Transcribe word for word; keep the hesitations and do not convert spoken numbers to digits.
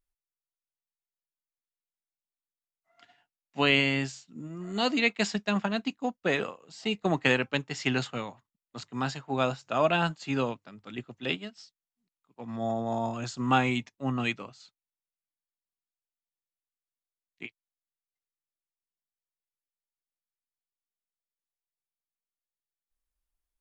Pues, no diré que soy tan fanático, pero sí como que de repente sí los juego. Los que más he jugado hasta ahora han sido tanto League of Legends como Smite uno y dos. Sí.